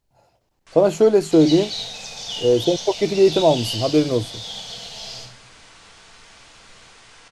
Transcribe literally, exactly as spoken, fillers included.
Sana şöyle söyleyeyim. E, sen çok kötü bir eğitim almışsın. Haberin olsun.